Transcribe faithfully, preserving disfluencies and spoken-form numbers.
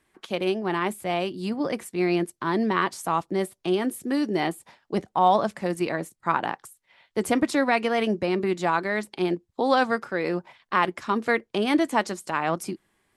Kidding when I say you will experience unmatched softness and smoothness with all of Cozy Earth's products. The temperature-regulating bamboo joggers and pullover crew add comfort and a touch of style to